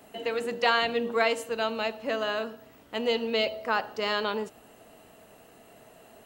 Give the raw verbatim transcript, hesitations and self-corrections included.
There was a diamond bracelet on my pillow, and then Mick got down on his